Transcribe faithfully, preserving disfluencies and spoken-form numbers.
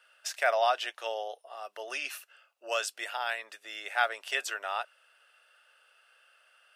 eschatological uh, belief was behind the having kids or not.